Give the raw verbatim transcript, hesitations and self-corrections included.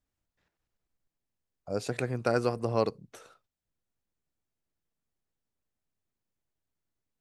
آه، شكلك انت عايز واحدة هارد.